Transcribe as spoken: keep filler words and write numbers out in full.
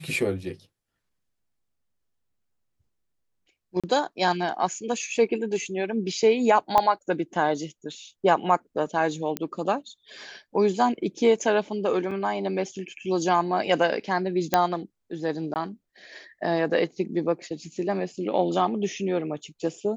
kişi ölecek. Burada yani aslında şu şekilde düşünüyorum. Bir şeyi yapmamak da bir tercihtir. Yapmak da tercih olduğu kadar. O yüzden iki tarafında ölümünden yine mesul tutulacağımı ya da kendi vicdanım üzerinden e, ya da etik bir bakış açısıyla mesul olacağımı düşünüyorum açıkçası.